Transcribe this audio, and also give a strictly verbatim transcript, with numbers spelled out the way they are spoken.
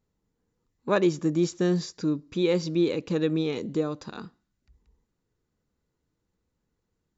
what is the distance to P S B Academy at Delta?